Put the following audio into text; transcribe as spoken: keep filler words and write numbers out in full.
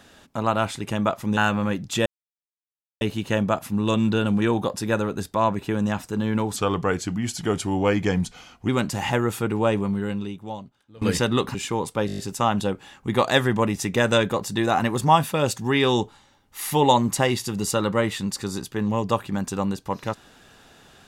My lad Ashley came back from the uh, my mate Jake, he came back from London, and we all got together at this barbecue in the afternoon, all celebrated. We used to go to away games. We went to Hereford away when we were in League One. Lovely. We said, look, a short space of time, so we got everybody together, got to do that, and it was my first real full-on taste of the celebrations, because it's been well documented on this podcast.